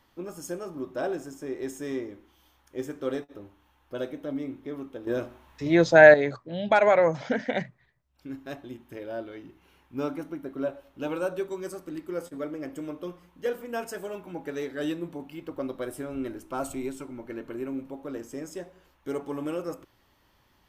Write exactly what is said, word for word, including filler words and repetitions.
unas escenas brutales ese, ese, ese Toretto. ¿Para qué también? Qué brutalidad. Sí, o sea, un bárbaro. Literal, oye. No, qué espectacular. La verdad, yo con esas películas igual me enganché un montón. Ya al final se fueron como que decayendo un poquito cuando aparecieron en el espacio y eso como que le perdieron un poco la esencia. Pero por lo menos las